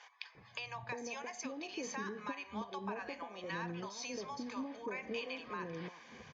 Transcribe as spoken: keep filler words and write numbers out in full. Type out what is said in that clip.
En ocasiones se utiliza maremoto para denominar los sismos que ocurren en el mar.